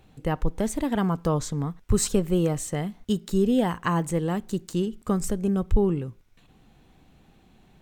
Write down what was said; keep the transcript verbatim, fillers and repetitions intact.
από τέσσερα γραμματόσημα που σχεδίασε η κυρία Άντζελα Κική Κωνσταντινοπούλου.